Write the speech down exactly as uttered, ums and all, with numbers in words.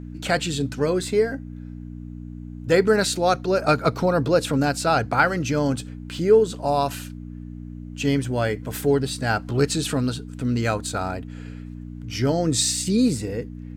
catches and throws here. They bring a slot blitz, a, a corner blitz from that side. Byron Jones peels off James White before the snap, blitzes from the from the outside. Jones sees it,